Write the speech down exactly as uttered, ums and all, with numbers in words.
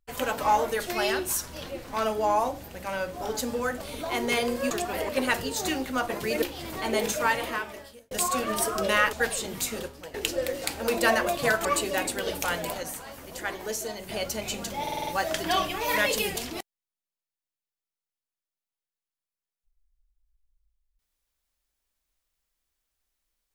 Put up all of their plants on a wall, like on a bulletin board, and then you can have each student come up and read it, and then try to have the, kid, the students match description to the plant. And we've done that with character too. That's really fun because they try to listen and pay attention to what the matching.